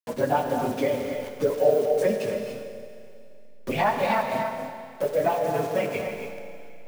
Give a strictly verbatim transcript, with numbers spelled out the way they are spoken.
They're not gonna be gay. They're all faking. We have to have them, but they're not gonna be faking.